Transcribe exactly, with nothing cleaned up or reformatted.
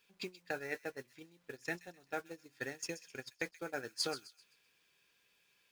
La química de Eta Delphini presenta notables diferencias respecto a la del Sol.